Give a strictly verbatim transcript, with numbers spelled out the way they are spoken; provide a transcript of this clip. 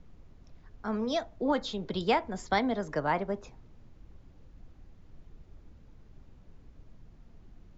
А мне очень приятно с вами разговаривать.